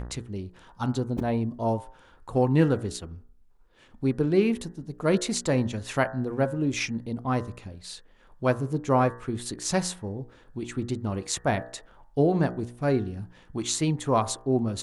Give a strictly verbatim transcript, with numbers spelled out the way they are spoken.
collectively under the name of Kornilovism. We believed that the greatest danger threatened the revolution in either case, whether the drive proved successful, which we did not expect, or met with failure, which seemed to us almost